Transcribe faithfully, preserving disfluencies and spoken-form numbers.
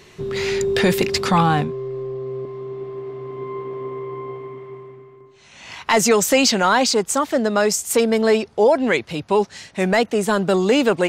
Perfect crime. As you'll see tonight, it's often the most seemingly ordinary people who make these unbelievably